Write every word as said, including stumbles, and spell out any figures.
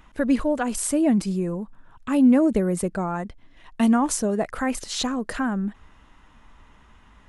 For behold, I say unto you, I know there is a God, and also that Christ shall come.